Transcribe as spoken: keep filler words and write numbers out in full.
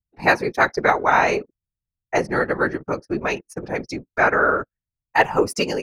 past we've talked about why, as neurodivergent folks, we might sometimes do better at hosting